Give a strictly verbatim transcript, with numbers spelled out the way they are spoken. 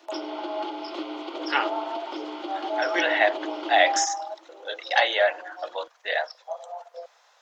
Hmm. I will have to ask uh, the Ian about that.